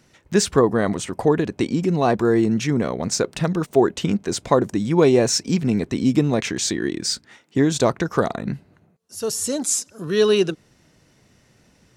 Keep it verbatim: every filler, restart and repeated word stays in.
This program was recorded at the Egan Library in Juneau on September fourteenth as part of the U A S Evening at the Egan Lecture Series. Here's Doctor Krein. So since really the